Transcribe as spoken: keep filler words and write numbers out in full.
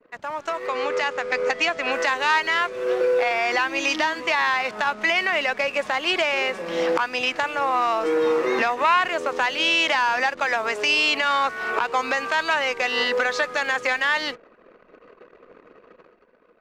Estamos todos con muchas expectativas y muchas ganas. Eh, la militancia está a pleno y lo que hay que salir es a militar los, los barrios, a salir, a hablar con los vecinos, a convencerlos de que el proyecto nacional